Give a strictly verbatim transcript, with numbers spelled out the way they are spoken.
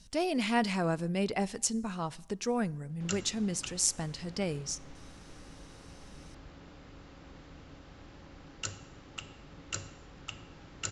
Dane had, however, made efforts in behalf of the drawing-room in which her mistress spent her days.